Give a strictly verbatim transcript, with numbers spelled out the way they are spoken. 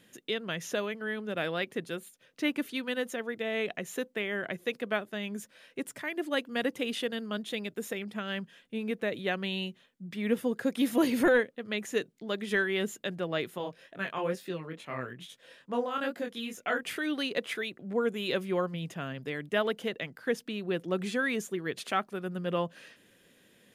In my sewing room that I like to just take a few minutes every day. I sit there, I think about things. It's kind of like meditation and munching at the same time. You can get that yummy, beautiful cookie flavor. It makes it luxurious and delightful, and I always feel recharged. Milano cookies are truly a treat worthy of your me time. They are delicate and crispy with luxuriously rich chocolate in the middle.